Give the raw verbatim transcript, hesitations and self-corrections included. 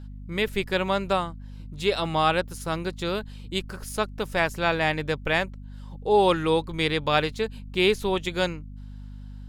में फिकरमंद आं जे अमारत संघ च इक सख्त फैसला लैने दे परैंत्त होर लोक मेरे बारे च केह् सोचङन।